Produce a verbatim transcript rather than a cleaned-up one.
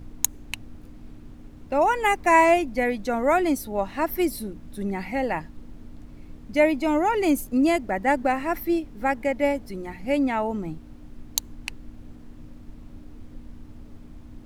Tɔwɔnakai Jerry John Rawlings wɔ Hafizu dunyahela. Jerry John Rawlings nye gbadagba hafi va ge ɖe dunyahenyawo me.